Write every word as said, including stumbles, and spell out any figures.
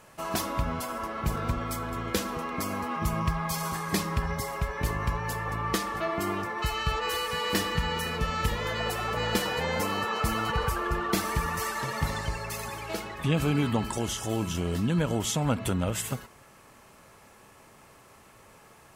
Bienvenue dans Crossroads numéro cent vingt-neuf.